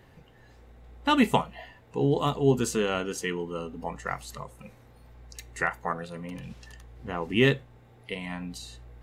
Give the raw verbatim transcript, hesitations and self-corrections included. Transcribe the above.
That'll be fun. But we'll, uh, we'll dis uh, disable the, the bump draft stuff. And draft partners, I mean. And that'll be it. And